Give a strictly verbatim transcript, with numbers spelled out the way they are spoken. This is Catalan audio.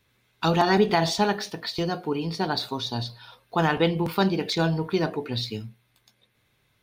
Haurà d'evitar-se l'extracció de purins de les fosses quan el vent bufa en direcció al nucli de població.